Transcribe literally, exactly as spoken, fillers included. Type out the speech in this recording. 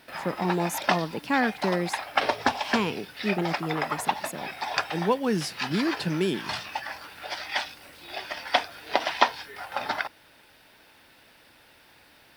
for almost all of the characters hang, even at the end of this episode. And what was weird to me